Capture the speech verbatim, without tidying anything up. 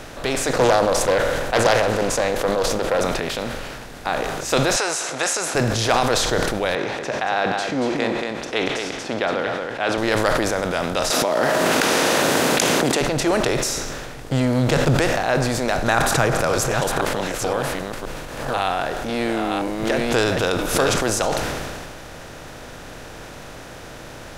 basically almost there, as I have been saying for most of the presentation. Right, so this is, this is the JavaScript way to add two int, int eights together as we have represented them thus far. You take in two int eights, you get the bit adds using that mapped type that was the helper from before. Uh, you get the, the first result